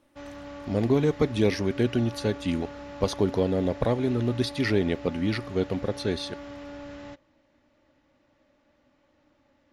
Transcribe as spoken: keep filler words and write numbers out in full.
Монголия поддерживает эту инициативу, поскольку она направлена на достижение подвижек в этом процессе.